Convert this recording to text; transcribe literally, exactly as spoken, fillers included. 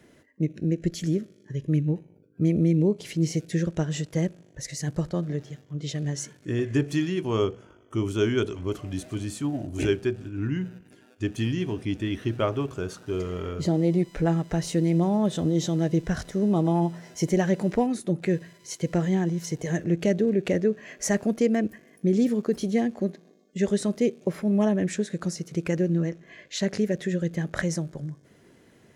mes, mes petits livres avec mes mots, mes, mes mots qui finissaient toujours par « je t'aime », parce que c'est important de le dire, on ne le dit jamais assez. Et des petits livres que vous avez eu à votre disposition, vous avez peut-être lu des petits livres qui étaient écrits par d'autres, est-ce que... J'en ai lu plein passionnément, j'en, ai, j'en avais partout, maman, c'était la récompense, donc euh, c'était pas rien un livre, c'était le cadeau, le cadeau, ça comptait même, mes livres quotidiens, comptent, je ressentais au fond de moi la même chose que quand c'était les cadeaux de Noël, chaque livre a toujours été un présent pour moi.